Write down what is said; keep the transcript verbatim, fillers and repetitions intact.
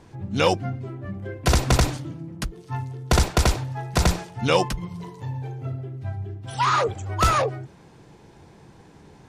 Nope. Nope.